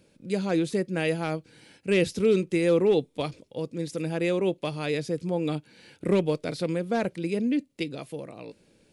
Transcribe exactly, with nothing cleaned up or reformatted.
Jag har ju sett när jag har rest runt i Europa, åtminstone här i Europa har jag sett många robotar som är verkligen nyttiga för alla.